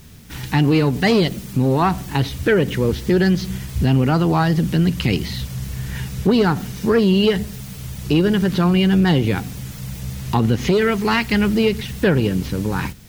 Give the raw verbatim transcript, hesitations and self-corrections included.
And we obey it more as spiritual students than would otherwise have been the case. We are free, even if it's only in a measure, of the fear of lack and of the experience of lack.